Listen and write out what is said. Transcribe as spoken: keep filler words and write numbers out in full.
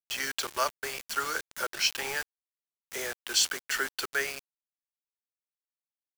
you to love me through it, understand, and to speak truth to me.